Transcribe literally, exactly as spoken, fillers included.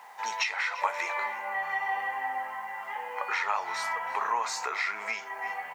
не чаша вовек. Пожалуйста, просто живи.